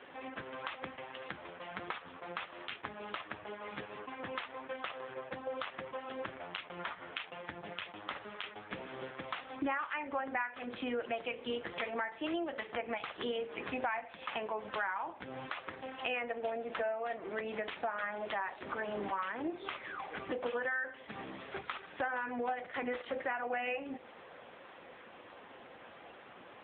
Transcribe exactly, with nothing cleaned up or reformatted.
Now I'm going back into Naked Geek String Martini with the Sigma E sixty-five angled brow. And I'm going to go and redefine that green line. The glitter somewhat kind of took that away.